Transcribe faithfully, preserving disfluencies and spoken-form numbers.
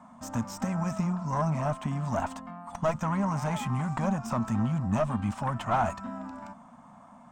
that stay with you long after you've left. Like the realization you're good at something you'd never before tried.